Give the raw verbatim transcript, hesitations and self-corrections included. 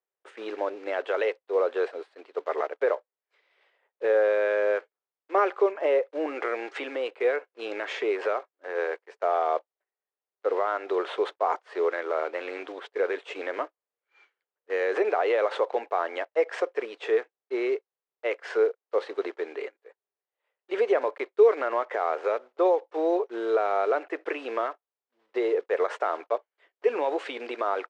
film o ne ha già letto, l'ha già sentito parlare, però eh, Malcolm è un, un filmmaker in ascesa eh, che sta trovando il suo spazio nella, nell'industria del cinema. eh, Zendaya è la sua compagna, ex attrice e ex tossicodipendente. Li vediamo che tornano a casa dopo la, l'anteprima de, per la stampa del nuovo film di, Mal,